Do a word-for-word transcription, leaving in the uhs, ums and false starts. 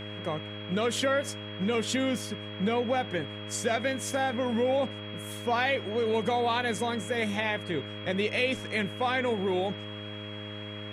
No shirts, no shoes, no weapon. seven seven rule, fight will go on as long as they have to. And the eighth and final rule